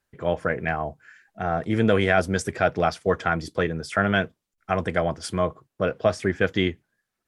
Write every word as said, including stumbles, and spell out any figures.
golf right now. Uh, even though he has missed the cut the last four times he's played in this tournament, I don't think I want the smoke. But at plus three fifty,